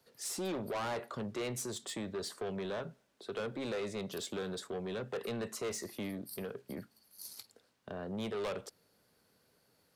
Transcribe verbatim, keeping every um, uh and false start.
see why it condenses to this formula. So don't be lazy and just learn this formula. But in the test, if you you know you uh, need a lot of